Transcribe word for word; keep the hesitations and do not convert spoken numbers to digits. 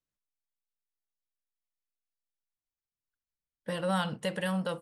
Perdón, te pregunto,